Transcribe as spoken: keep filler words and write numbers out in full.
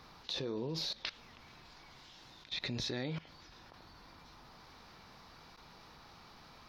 tools, as you can see.